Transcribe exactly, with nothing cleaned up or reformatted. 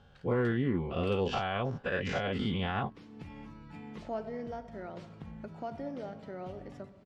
Were you a little child that tried eating out? Quadrilateral. A quadrilateral is a